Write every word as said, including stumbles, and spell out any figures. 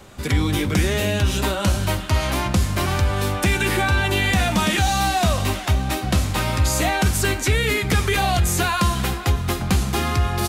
Трю небрежно. Ты дыхание мое, сердце дико бьется.